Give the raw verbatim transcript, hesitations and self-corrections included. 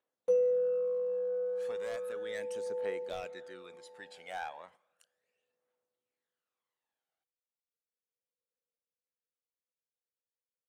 for that that we anticipate God to do in this preaching hour.